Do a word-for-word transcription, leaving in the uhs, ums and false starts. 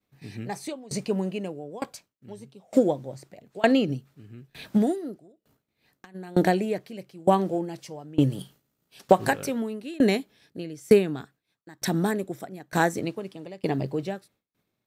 Mm-hmm. Na sio muziki mwingine wowote, muziki huu wa gospel. Kwa nini? Mm-hmm. Mungu anaangalia kile kiwango unachoamini. Wakati yeah. mwingine nilisema natamani kufanya kazi, nilikuwa nikiangalia kina Michael Jackson.